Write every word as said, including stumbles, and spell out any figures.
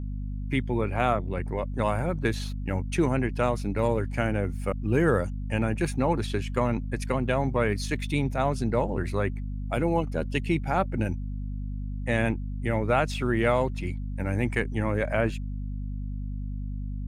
people that have, like, well, you know, I have this, you know, two hundred thousand dollars kind of uh, lira, and I just noticed it's gone, it's gone down by sixteen thousand dollars. Like, I don't want that to keep happening. And, you know, that's the reality. And I think, it, you know, as